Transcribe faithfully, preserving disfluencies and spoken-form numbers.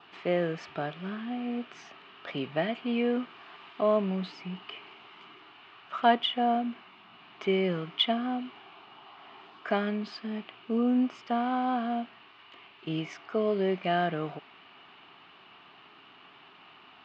Fill spotlights, prix value or musique. Frau job, deal job, concert und stop. Isko le garde-robe.